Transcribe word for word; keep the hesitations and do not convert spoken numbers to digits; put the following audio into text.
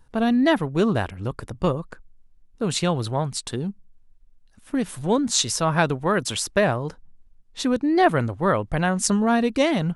but I never will let her look at the book, though she always wants to. For if once she saw how the words are spelled, she would never in the world pronounce them right again.